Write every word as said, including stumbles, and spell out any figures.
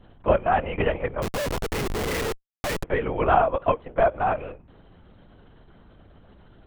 ก่อนหน้านี้ก็ยังเห็นเขาไม่รู้ล่ะว่าเขาคิดแบบนั้น